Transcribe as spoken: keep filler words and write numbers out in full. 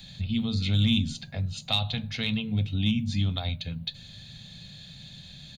He was released and started training with Leeds United.